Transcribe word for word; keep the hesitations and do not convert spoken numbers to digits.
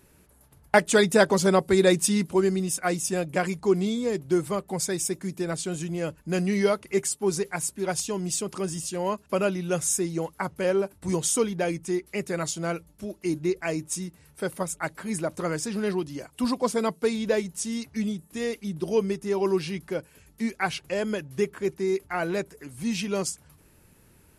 Actualité à concernant le pays d'Haïti, Premier ministre haïtien Gary Conille devant Conseil sécurité Nations Unies dans New York exposé aspiration mission transition pendant les lancé un appel pour une solidarité internationale pour aider Haïti faire face à la crise la traversée journée aujourd'hui. Toujours concernant le pays d'Haïti, unité hydrométéorologique U H M décrété alerte vigilance